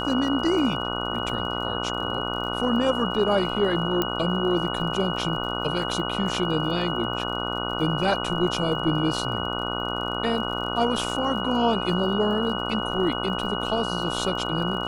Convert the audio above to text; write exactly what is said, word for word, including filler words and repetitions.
them indeed, returned the arch-girl, for never did I hear a more unworthy conjunction of execution and language than that to which I have been listening. And I was far gone in a learned inquiry into the causes of such an